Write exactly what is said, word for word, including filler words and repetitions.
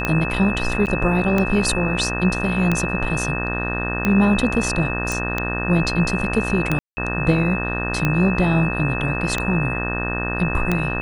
Then the Count threw the bridle of his horse into the hands of a peasant, remounted the steps, went into the cathedral, there to kneel down in the darkest corner and pray.